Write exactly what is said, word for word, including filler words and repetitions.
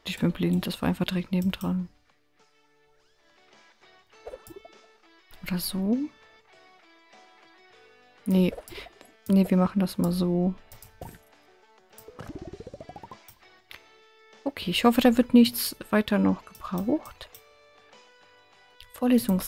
Ich bin blind, das war einfach direkt nebendran. Oder so? Nee. Nee, wir machen das mal so. Okay, ich hoffe, da wird nichts weiter noch gebraucht. Vorlesungsraum.